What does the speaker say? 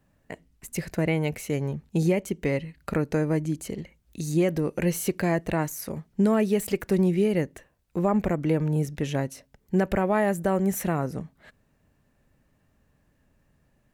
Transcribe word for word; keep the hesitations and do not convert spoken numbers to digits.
Стихотворение Ксении. «Я теперь крутой водитель. Еду, рассекая трассу. Ну а если кто не верит, вам проблем не избежать. На права я сдал не сразу.